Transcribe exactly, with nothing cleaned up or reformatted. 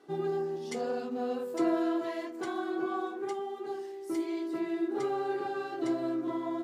Je me ferai teindre en blonde si tu me le demandes.